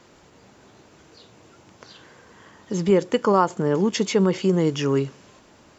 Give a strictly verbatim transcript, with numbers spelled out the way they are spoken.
сбер ты классная лучше чем афина и джой